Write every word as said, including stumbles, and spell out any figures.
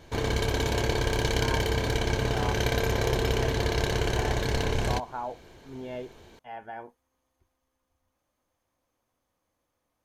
Kochał mniej Ewę.